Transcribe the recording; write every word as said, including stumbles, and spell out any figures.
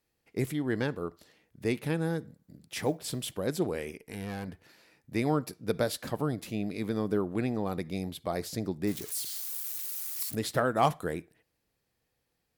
If you remember, they kind of choked some spreads away, and they weren't the best covering team, even though they're winning a lot of games by single digits. They started off great,